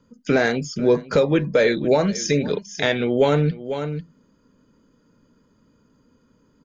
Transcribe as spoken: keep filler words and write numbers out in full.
flanks were covered by one single and one one